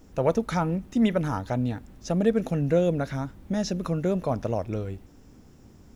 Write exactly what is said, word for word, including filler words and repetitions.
แต่ว่าทุกครั้งที่มีปัญหากันเนี่ยฉันไม่ได้เป็นคนเริ่มนะคะแม่ฉันเป็นคนเริ่มก่อนตลอดเลย